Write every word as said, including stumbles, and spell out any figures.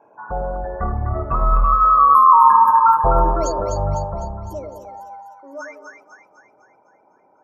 Three, two, one.